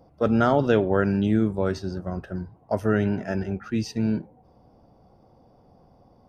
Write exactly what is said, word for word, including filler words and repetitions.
But now there were new voices around him, offering an increasing